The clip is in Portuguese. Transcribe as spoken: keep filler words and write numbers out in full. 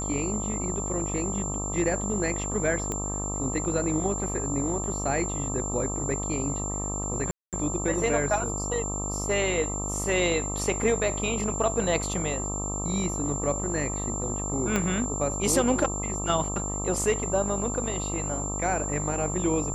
back-end e do front-end direto do Next pro Vercel. Você não tem que usar nenhuma outra, nenhum outro site de deploy pro back-end. Você consegue tudo pelo Vercel. Mas aí, no caso, você, você, você, você cria o back-end no próprio Next mesmo. Isso, no próprio Next. Então, tipo, uhum. tu faz Isso todo... eu nunca fiz, não. Eu sei que dá, mas eu nunca mexi, não. Cara, é maravilhoso.